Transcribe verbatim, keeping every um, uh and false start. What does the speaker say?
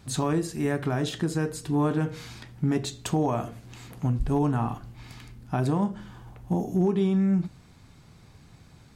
Zeus eher gleichgesetzt wurde mit Thor und Donau. Also Odin